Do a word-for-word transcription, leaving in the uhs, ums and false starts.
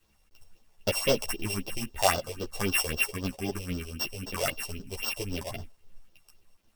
Affect is a key part of the process when an organism's interaction with stimuli.